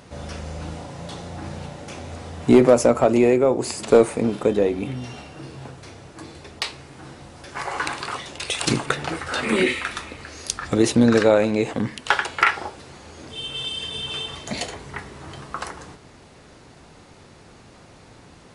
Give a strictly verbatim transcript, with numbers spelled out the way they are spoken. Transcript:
ये पासा खाली आएगा, उस तरफ इनका जाएगी। ठीक, अब इसमें लगाएंगे हम